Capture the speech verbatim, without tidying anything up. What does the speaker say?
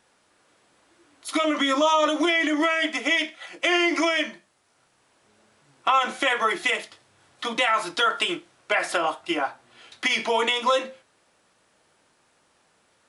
It's going to be a lot of wind and rain to hit England on February fifth, two thousand thirteen. Best of luck to ya, people in England.